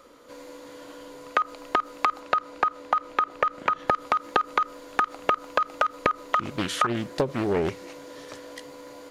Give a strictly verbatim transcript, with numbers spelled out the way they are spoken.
G B three W A.